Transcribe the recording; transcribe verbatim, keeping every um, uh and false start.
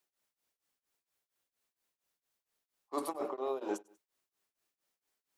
Justo me acuerdo del